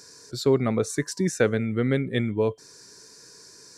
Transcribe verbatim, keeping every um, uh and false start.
Episode number sixty-seven, Women in Work.